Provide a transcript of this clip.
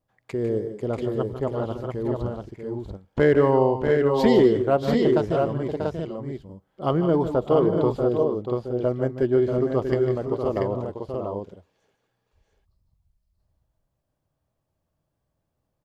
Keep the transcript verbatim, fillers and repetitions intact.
que, que las otras funciones que usan, que usan. Pero, pero sí, realmente, sí, casi, realmente casi es lo mismo. A mí me gusta todo, entonces, todo, entonces realmente yo disfruto haciendo una cosa o la otra, cosa o la otra.